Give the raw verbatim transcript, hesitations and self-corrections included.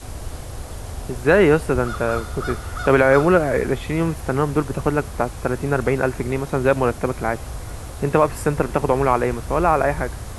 ازاي يا اسطى؟ ده انت كنت. طب العمولة ال عشرين يوم تستناهم دول بتاخد لك بتاع تلاتين اربعين الف جنيه مثلا زي مرتبك العادي. انت بقى في السنتر بتاخد عمولة على ايه مثلا ولا على اي حاجة؟